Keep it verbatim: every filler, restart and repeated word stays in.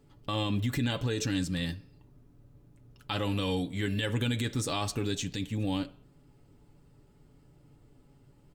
Um, you cannot play a trans man. I don't know. You're never going to get this Oscar that you think you want.